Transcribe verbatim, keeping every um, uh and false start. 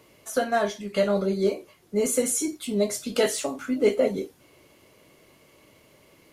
Les personnages du calendrier nécessitent une explication plus détaillée.